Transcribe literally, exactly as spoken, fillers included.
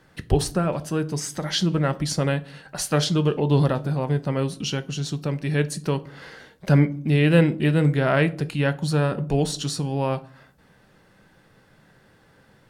Postav a celé je to strašne dobre napísané a strašne dobre odohraté. Hlavne tam majú, že akože sú tam tí herci, to tam je jeden, jeden guy, taký Yakuza boss, čo sa volá